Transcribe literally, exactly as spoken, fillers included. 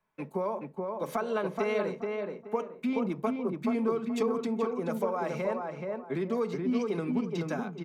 ko ko fallantere pot piindi baɗɗo piindol cewtingol ina fawa heen ridoji ɗi ina guddita